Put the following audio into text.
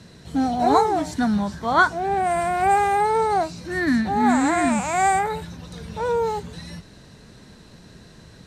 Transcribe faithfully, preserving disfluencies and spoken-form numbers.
Oo, gusto mo po? Hmm.